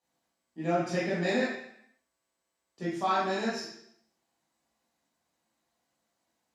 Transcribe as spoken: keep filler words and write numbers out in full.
You know, take a minute, take five minutes,